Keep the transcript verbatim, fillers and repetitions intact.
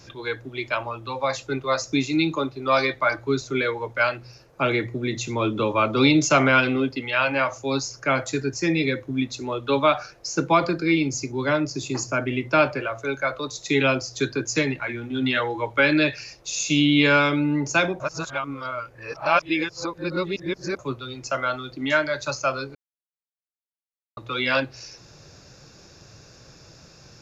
pentru Republica Moldova și pentru a sprijini în continuare parcursul european al Republicii Moldova. Dorința mea în ultimii ani a fost ca cetățenii Republicii Moldova să poată trăi în siguranță și în stabilitate, la fel ca toți ceilalți cetățeni ai Uniunii Europene și um, să aibă a fost dorința mea în ultimii ani, aceasta